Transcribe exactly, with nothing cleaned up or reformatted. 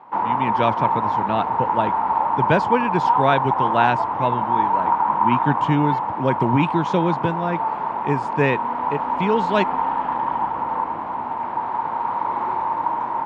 you, me, and Josh talked about this or not, but like the best way to describe what the last probably like week or two is, like the week or so has been like, is that it feels like